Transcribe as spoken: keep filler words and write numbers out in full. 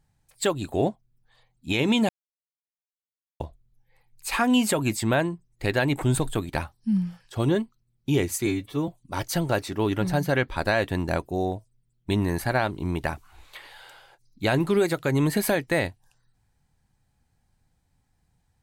적이고 예민하고 창의적이지만 대단히 분석적이다. 음. 저는 이 에세이도 마찬가지로 이런 찬사를 음. 받아야 된다고 믿는 사람입니다. 얀 그루에 작가님은 세 살 때